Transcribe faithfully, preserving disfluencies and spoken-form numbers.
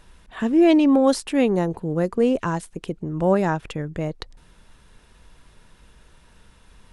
"Have you any more string, Uncle Wiggily?" asked the kitten boy after a bit.